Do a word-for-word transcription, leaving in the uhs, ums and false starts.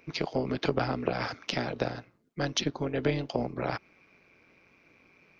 که قوم تو به هم رحم کردن، من چگونه به این قوم رحم